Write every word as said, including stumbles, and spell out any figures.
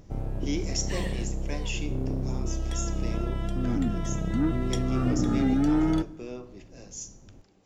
He extended his friendship to us as fellow gardeners, and he was very comfortable with us.